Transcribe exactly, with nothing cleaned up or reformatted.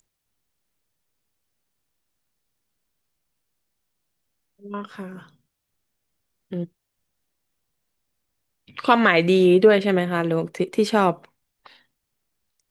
ว่าค่ะอืมความหมายดีด้วยใช่ไหมคะหรือที่ที่ชอบ